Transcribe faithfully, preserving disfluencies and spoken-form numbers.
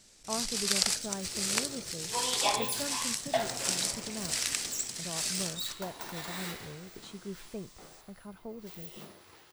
Arthur began to cry so nervously that some considerate friend took him out, and Aunt Nurse wept so violently that she grew faint and caught hold of me.